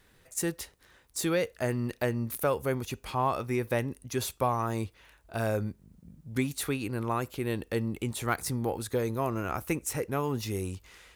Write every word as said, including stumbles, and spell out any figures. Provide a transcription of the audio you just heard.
to it and and felt very much a part of the event just by um retweeting and liking and, and interacting with what was going on. And I think technology